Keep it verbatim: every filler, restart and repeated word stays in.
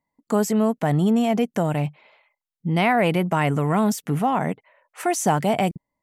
Cosimo Panini Editore. Narrated by Laurence Bouvard for Saga Egg.